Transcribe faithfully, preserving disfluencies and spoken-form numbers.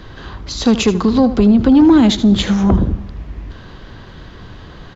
сочек глупый не понимаешь ничего